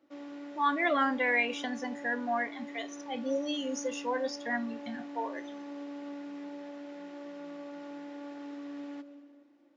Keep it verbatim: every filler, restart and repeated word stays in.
Longer loan durations incur more interest. Ideally, use the shortest term you can afford.